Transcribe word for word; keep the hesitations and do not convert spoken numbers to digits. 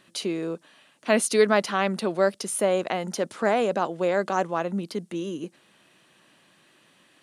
to kind of steward my time, to work, to save, and to pray about where God wanted me to be.